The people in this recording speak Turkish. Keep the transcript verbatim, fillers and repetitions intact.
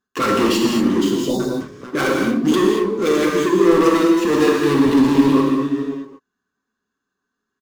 geçtiğini biliyorsunuz. Yani bizim, e, bizim oranın şeyleri,